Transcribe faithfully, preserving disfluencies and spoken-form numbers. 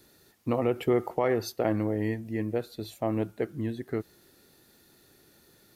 In order to acquire Steinway, the investors founded the musical.